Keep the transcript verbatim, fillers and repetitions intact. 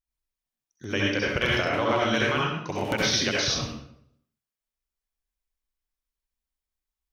La interpreta Logan Lerman como Percy Jackson.